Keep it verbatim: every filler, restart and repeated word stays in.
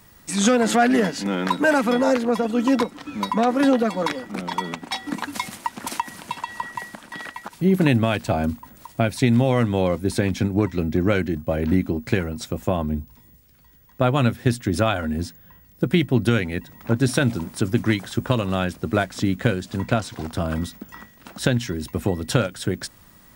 Στη ζώνη ασφαλείας. Ναι, ναι. Με ένα φρενάρισμα στο αυτοκίνητο. Ναι. Μαυρίζουν τα κορμιά. Ναι, Even in my time, I've seen more and more of this ancient woodland eroded by illegal clearance for farming. By one of history's ironies, the people doing it are descendants of the Greeks who colonized the Black Sea coast in classical times, centuries before the Turks who